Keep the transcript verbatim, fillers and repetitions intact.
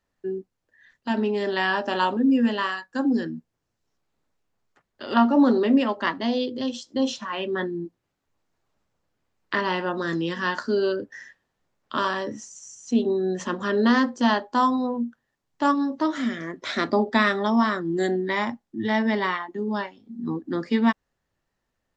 เรามีเงินแล้วแต่เราไม่มีเวลาก็เหมือนเราก็เหมือนไม่มีโอกาสได้ได้ได้ใช้มันอะไรประมาณนี้ค่ะคืออ่าสิ่งสำคัญน่าจะต้องต้องต้องหาหาตรงกลางระหว่างเงินและและเวลาด้วยหนูหนูคิดว่า